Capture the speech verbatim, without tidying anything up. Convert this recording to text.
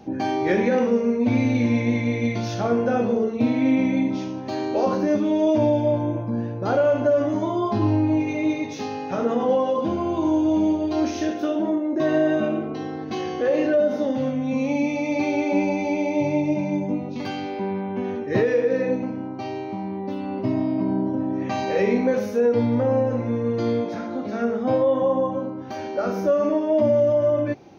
گریمون هیچ، خندمون هیچ، باخته و برندمون هیچ، تنها گوش تو مونده غیر از اون هیچ. ای ای مثل من تک و تنها دستامو